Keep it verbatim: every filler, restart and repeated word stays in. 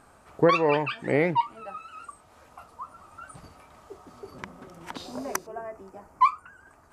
Cuervo, ven. Venga. ¿Dónde hay con la gatilla?